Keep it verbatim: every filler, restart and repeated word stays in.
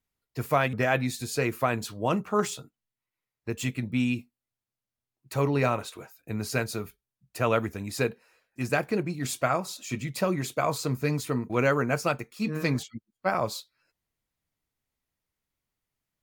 to find, Dad used to say, finds one person that you can be totally honest with in the sense of tell everything. You said, is that going to be your spouse? Should you tell your spouse some things from whatever? And that's not to keep mm. things from your spouse.